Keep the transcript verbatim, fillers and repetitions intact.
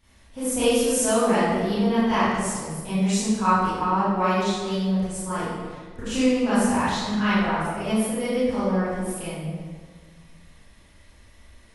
His face was so red that even at that distance Anderson caught the odd whitish gleam of his light, protruding mustache and eyebrows against the vivid color of his skin.